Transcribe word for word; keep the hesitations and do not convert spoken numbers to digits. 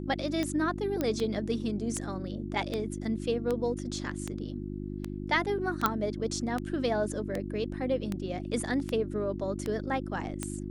But it is not the religion of the Hindus only that is unfavorable to chastity. That of Muhammad, which now prevails over a great part of India, is unfavorable to it likewise.